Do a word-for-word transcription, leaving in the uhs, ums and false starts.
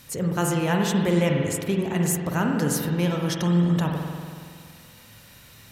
im brasilianischen Belém ist wegen eines Brandes für mehrere Stunden unterbrochen.